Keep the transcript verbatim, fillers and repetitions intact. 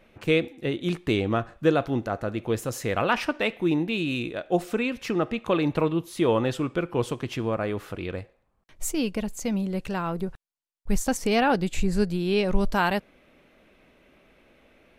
che è il tema della puntata di questa sera. Lascio a te quindi offrirci una piccola introduzione sul percorso che ci vorrai offrire. Sì, grazie mille Claudio. Questa sera ho deciso di ruotare